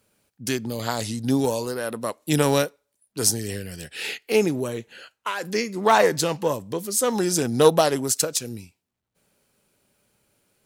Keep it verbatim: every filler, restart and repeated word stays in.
Didn't know how he knew all of that about, you know what? That's neither here nor there. Anyway, I did riot jump off, but for some reason, nobody was touching me.